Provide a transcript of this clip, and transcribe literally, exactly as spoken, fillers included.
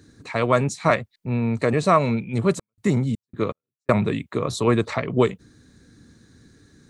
台湾菜，嗯，感觉上你会怎么定义这个这样的一个所谓的台味？